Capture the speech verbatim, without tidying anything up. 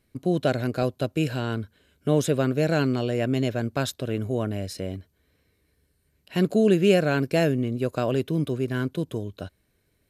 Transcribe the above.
puutarhan kautta pihaan, nousevan verannalle ja menevän pastorin huoneeseen. Hän kuuli vieraan käynnin, joka oli tuntuvinaan tutulta.